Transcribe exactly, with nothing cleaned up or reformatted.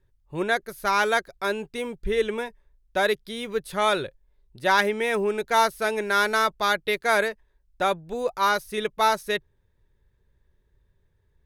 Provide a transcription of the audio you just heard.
हुनक सालक अन्तिम फिल्म तरकीब छल, जाहिमे हुनका सङ्ग नाना पाटेकर, तब्बू आ शिल्पा शेट्टी छलीह।